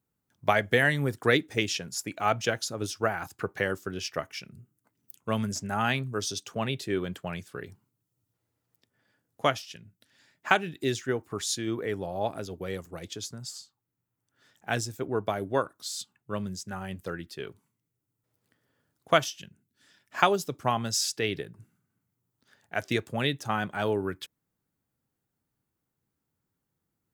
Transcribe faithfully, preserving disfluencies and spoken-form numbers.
by bearing with great patience the objects of his wrath prepared for destruction. Romans nine, verses twenty-two and twenty-three. Question: how did Israel pursue a law as a way of righteousness? As if it were by works. Romans nine, thirty-two. Question: how is the promise stated? At the appointed time I will return.